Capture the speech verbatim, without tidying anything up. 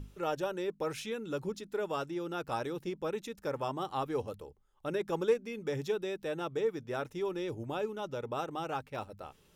રાજાને પર્શિયન લઘુચિત્રવાદીઓના કાર્યોથી પરિચિત કરવામાં આવ્યો હતો અને કમલેદ્દીન બેહઝદે તેના બે વિદ્યાર્થીઓને હુમાયુના દરબારમાં રાખ્યા હતા.